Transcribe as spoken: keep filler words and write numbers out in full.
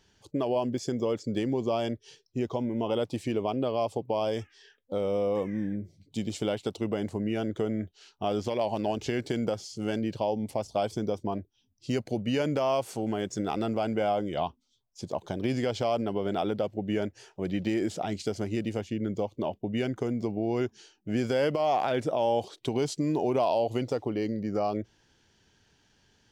Aber ein bisschen soll es ein Demo sein. Hier kommen immer relativ viele Wanderer vorbei, ähm, die dich vielleicht darüber informieren können. Also es soll auch noch ein Schild hin, dass wenn die Trauben fast reif sind, dass man hier probieren darf, wo man jetzt in den anderen Weinbergen, ja, ist jetzt auch kein riesiger Schaden, aber wenn alle da probieren. Aber die Idee ist eigentlich, dass wir hier die verschiedenen Sorten auch probieren können, sowohl wir selber als auch Touristen oder auch Winzerkollegen, die sagen,